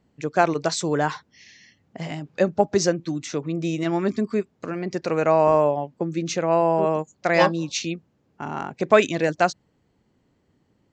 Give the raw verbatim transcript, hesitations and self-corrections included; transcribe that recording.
giocarlo da sola eh, è un po' pesantuccio, quindi nel momento in cui probabilmente troverò, convincerò tre amici, uh, che poi in realtà